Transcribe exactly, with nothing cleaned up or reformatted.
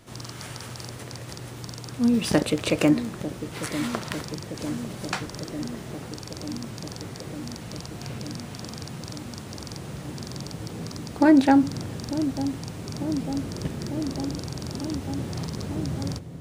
Oh, you're such a chicken. Go on, jump. Go on, jump. Go on, jump. Go on, jump. Go on, jump.